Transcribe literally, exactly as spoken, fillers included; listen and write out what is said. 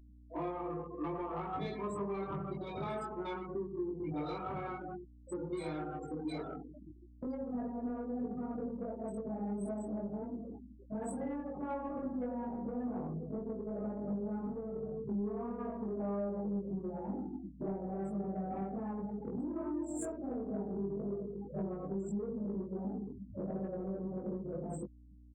nomor H P nol delapan tiga belas enam tujuh tiga delapan sekian sekian. Rasanya kau kerja jono untuk dapat mengambil dua pulau rupiah dan harus mendapatkan uang sepuluh ribu dalam usia kemudian kepada orang yang berprestasi.